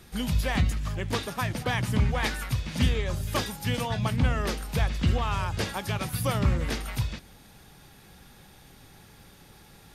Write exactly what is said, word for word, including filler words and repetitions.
New Jack, they put the hype backs in wax. Yeah, suckers get on my nerve. That's why I gotta serve.